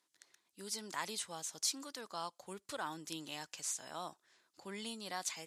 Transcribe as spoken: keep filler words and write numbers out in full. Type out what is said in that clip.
요즘 날이 좋아서 친구들과 골프 라운딩 예약했어요. 골린이라 잘